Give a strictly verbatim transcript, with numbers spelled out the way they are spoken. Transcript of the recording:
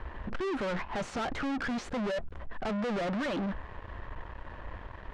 Hoover has sought to increase the width of the red ring.